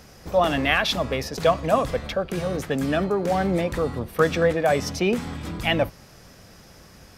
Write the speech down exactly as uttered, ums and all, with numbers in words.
People on a national basis don't know it, but Turkey Hill is the number one maker of refrigerated iced tea and the